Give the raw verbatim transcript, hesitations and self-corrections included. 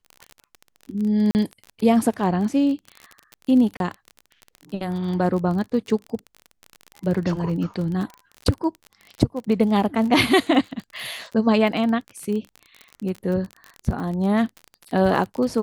Hmm, yang sekarang sih ini Kak, yang baru banget tuh cukup baru Cukup. dengerin itu. Nah, cukup cukup didengarkan kan. Lumayan enak sih gitu. Soalnya eh, aku